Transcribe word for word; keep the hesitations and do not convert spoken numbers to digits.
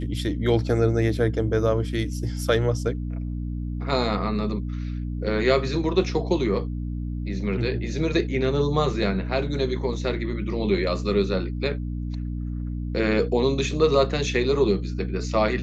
işte yol kenarında geçerken bedava şey saymazsak. Ha, anladım. Ee, ya bizim burada çok oluyor Hı İzmir'de. hı. İzmir'de inanılmaz yani. Her güne bir konser gibi bir durum oluyor yazları özellikle. Ee, onun dışında zaten şeyler oluyor bizde bir de sahil